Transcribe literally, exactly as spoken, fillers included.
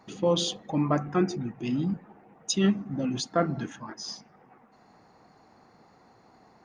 force combattante du pays tient dans le Stade de France.